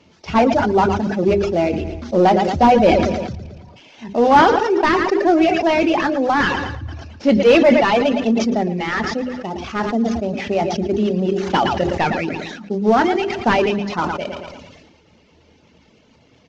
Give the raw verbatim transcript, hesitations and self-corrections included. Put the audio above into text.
Time to unlock some career clarity. Let's dive in. Welcome back to Career Clarity Unlocked. Today we're diving into the magic that happens when creativity meets self-discovery. What an exciting topic.